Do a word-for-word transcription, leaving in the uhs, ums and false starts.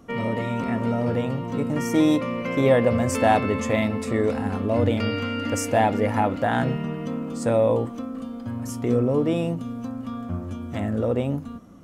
Loading and loading. You can see here the main step they train to uh, loading the steps they have done. So still loading and loading.